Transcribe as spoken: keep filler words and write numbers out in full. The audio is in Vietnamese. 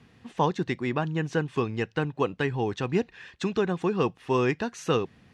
Phó Chủ tịch Ủy ban Nhân dân phường Nhật Tân, quận Tây Hồ cho biết, chúng tôi đang phối hợp với các sở